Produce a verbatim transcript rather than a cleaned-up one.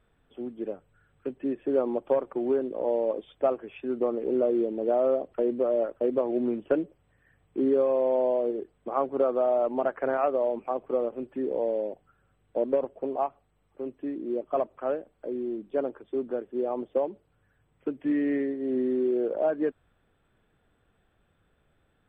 isugu jira runtii sida matoorka weyn oo isbitaalka shidi doona ilaa iyo magaalada qayba qaybaha ugu muhiimsan iyo maxaan ku radaa marakaneecada oo maxaan ku radaa runtii oo oo dhowr kun ah runtii iyo qalab kale ayuu jananka soo gaarsiiyey Amisom runtii aad iyo